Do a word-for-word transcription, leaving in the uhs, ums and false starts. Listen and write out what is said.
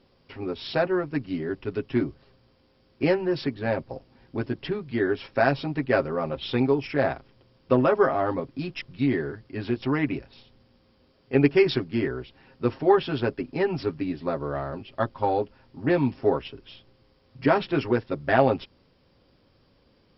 from the center of the gear to the tooth. In this example, with the two gears fastened together on a single shaft, the lever arm of each gear is its radius. In the case of gears, the forces at the ends of these lever arms are called rim forces. Just as with the balance